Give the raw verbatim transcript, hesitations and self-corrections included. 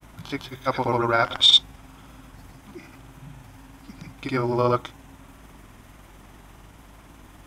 Take a couple of reps. Give a look.